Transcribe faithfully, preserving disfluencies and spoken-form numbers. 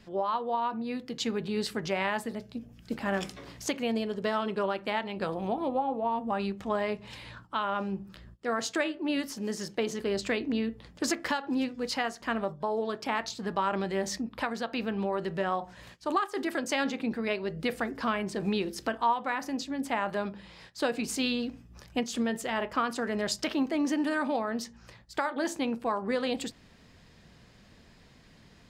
wah-wah mute that you would use for jazz, that you, you kind of stick it in the end of the bell and you go like that, and it goes wah-wah-wah while you play. Um, there are straight mutes, and this is basically a straight mute. There's a cup mute, which has kind of a bowl attached to the bottom of this, and covers up even more of the bell. So lots of different sounds you can create with different kinds of mutes, but all brass instruments have them. So if you see instruments at a concert and they're sticking things into their horns, start listening for really interesting